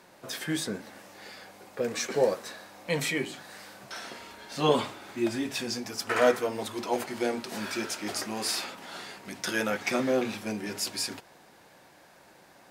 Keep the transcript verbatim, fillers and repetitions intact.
Mit Füßen beim Sport. Infuse. So, wie ihr seht, wir sind jetzt bereit, wir haben uns gut aufgewärmt und jetzt geht's los mit Trainer Kamel, wenn wir jetzt ein bisschen